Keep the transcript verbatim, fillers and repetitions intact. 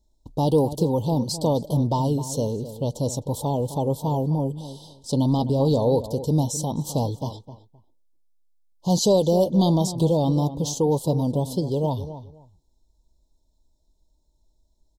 Barry åkte till vår hemstad Mbaise för att hälsa på farfar och farmor, så när Mabia och jag åkte till mässan själva. Han körde mammas gröna Peugeot femhundrafyra.